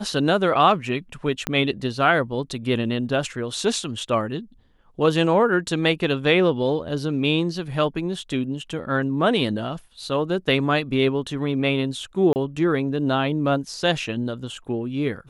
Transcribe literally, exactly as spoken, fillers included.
Thus, another object which made it desirable to get an industrial system started was in order to make it available as a means of helping the students to earn money enough so that they might be able to remain in school during the nine-month session of the school year.